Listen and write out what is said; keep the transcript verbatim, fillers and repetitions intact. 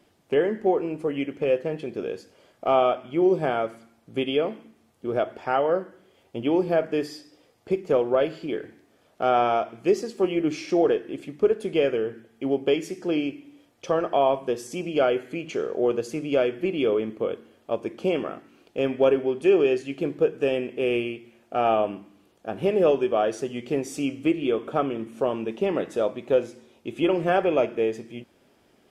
Very important for you to pay attention to this. Uh, you will have video, you will have power, and you will have this pigtail right here. Uh, this is for you to short it. If you put it together, it will basically turn off the C V I feature or the C V I video input of the camera. And what it will do is you can put then a um, a handheld device so you can see video coming from the camera itself, because if you don't have it like this, if you